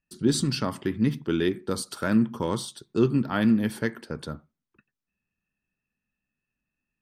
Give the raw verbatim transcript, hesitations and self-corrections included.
ist wissenschaftlich nicht belegt, dass Trennkost irgendeinen Effekt hätte.